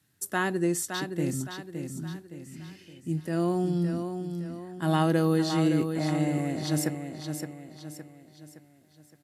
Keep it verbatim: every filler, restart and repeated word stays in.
gostar desse tema. Então, então, a Laura hoje, a Laura hoje é, já se, já se, já se